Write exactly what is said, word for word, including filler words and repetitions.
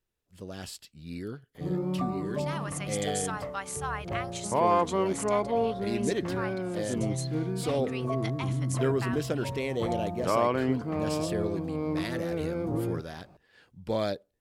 the last year and two years. Now as they stood side by side, anxiously watching steadily, he admitted to it. And so the there was a misunderstanding, and I guess I couldn't necessarily be mad at him for that. But